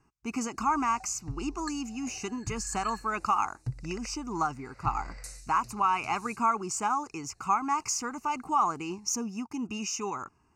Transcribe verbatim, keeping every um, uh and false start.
Because at CarMax, we believe you shouldn't just settle for a car. You should love your car. That's why every car we sell is CarMax certified quality, so you can be sure.